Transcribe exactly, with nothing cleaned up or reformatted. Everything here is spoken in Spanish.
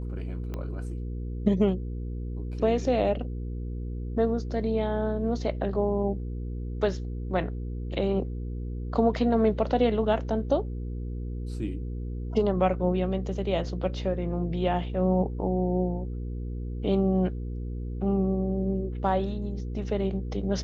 por ejemplo, o algo así. Ok. Puede ser. Me gustaría, no sé, algo, pues bueno, eh, como que no me importaría el lugar tanto. Sí, Sin embargo, obviamente sería súper chévere en un viaje o, o en un país diferente, no sé.